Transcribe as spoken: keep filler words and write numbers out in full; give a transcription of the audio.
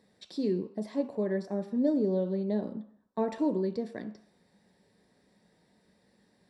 H Q, as headquarters are familiarly known, are totally different.